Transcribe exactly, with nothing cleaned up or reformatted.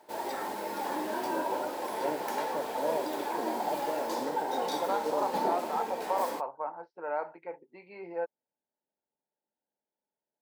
زمان الصراحة اتفرج حرفيا، حاسس الألعاب دي كانت بتيجي هي